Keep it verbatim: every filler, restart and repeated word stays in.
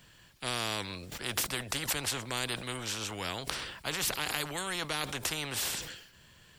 Um, it's their defensive-minded moves as well. I just I, I worry about the team's